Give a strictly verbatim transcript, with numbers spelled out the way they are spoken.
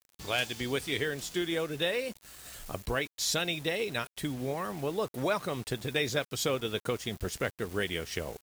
Glad to be with you here in studio today. A bright, sunny day, not too warm. Well, look, welcome to today's episode of the Coaching Perspective Radio Show.